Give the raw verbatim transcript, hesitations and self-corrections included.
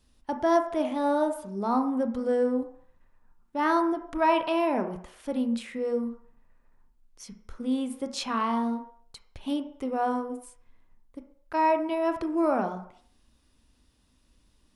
Above the hills, along the blue, round the bright air with footing true, to please the child, to paint the rose, the gardener of the world